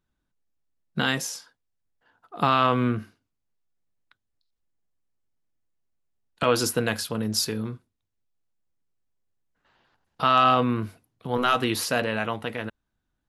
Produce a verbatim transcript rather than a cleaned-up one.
Nice. Um, oh, is this the next one in Zoom? Um, well, now that you said it, I don't think I know.